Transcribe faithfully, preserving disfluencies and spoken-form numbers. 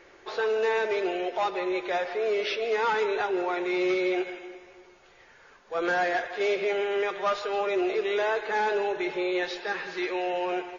أرسلنا من قبلك في شيع الأولين وما يأتيهم من رسول إلا كانوا به يستهزئون